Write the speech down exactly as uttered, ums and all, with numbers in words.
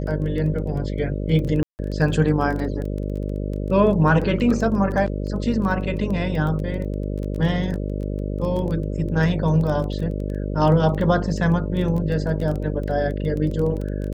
Five million पे पहुंच गया एक दिन में सेंचुरी मारने से। तो मार्केटिंग सब मार्का सब चीज़ मार्केटिंग है यहाँ पे। मैं तो इतना ही कहूँगा आपसे, और आपके बात से सहमत भी हूँ, जैसा कि आपने बताया कि अभी जो